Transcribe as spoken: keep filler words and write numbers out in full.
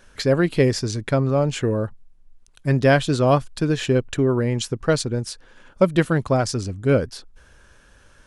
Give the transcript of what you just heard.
every case as it comes on shore and dashes off to the ship to arrange the precedence of different classes of goods.